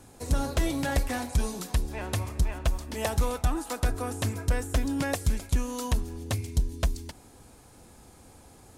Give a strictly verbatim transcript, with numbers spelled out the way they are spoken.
Nothing I can do. Me I go dance for the cause the person mess with you.